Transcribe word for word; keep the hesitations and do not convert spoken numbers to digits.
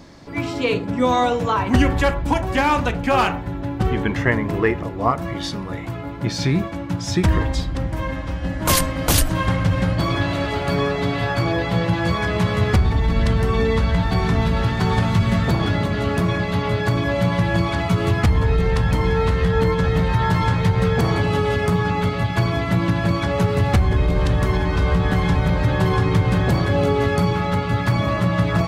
Appreciate your life. You've just put down the gun. You've been training late a lot recently. You see? Secrets.